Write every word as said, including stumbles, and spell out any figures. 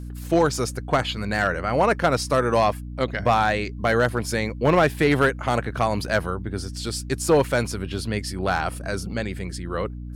force us to question the narrative. I want to kind of start it off okay. by by referencing one of my favorite Hanukkah columns ever, because it's just it's so offensive it just makes you laugh, as many things he wrote.